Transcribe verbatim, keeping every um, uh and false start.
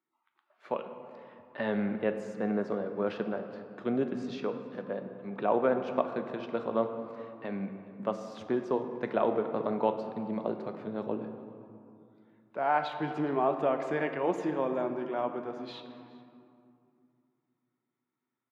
Voll. Ähm, jetzt, wenn man so eine Worship Night gründet, ist es ja eben im Glauben entsprechend christlich, oder? Ähm, was spielt so der Glaube an Gott in deinem Alltag für eine Rolle? Das spielt in meinem Alltag sehr eine grosse Rolle und ich glaube, das ist